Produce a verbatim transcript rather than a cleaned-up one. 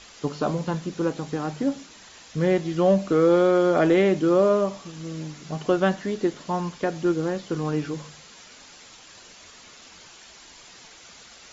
Donc ça monte un petit peu la température. Mais disons que, allez, dehors, entre vingt-huit et trente-quatre degrés selon les jours.